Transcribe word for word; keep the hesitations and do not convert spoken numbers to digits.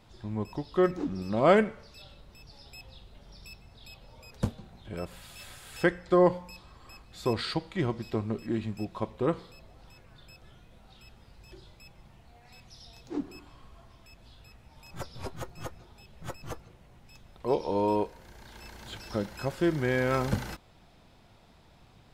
Mal gucken. Nein. Perfekto. So, Schoki habe ich doch noch irgendwo gehabt, oder? Oh oh. Ich habe keinen Kaffee mehr.